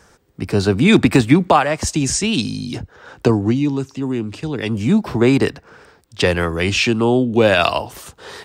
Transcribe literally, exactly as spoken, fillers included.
Because of you, because you bought X T C, the real Ethereum killer, and you created generational wealth.